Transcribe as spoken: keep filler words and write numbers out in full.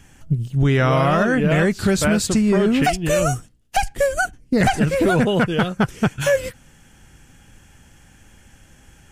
We are. Well, yes, Merry Christmas to you. That's yeah. cool. That's cool. Yeah. That's cool, yeah.